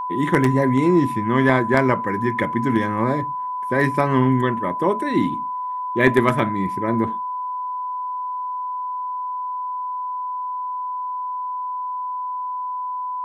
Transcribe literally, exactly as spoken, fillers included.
Híjole, ya bien, y si no, ya, ya la perdí el capítulo, ya no da. Pues ahí están un buen ratote y, y ahí te vas administrando.